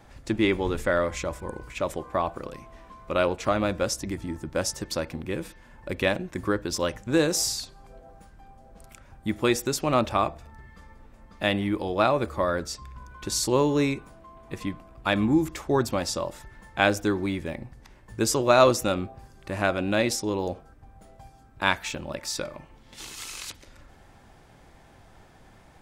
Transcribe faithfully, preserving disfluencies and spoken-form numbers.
to be able to Faro shuffle, shuffle properly. But I will try my best to give you the best tips I can give. Again, the grip is like this. You place this one on top, and you allow the cards to slowly, if you, I move towards myself as they're weaving. This allows them to have a nice little action like so.